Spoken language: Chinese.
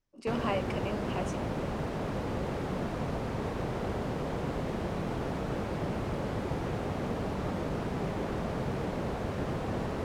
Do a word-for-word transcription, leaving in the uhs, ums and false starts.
就还肯定还行。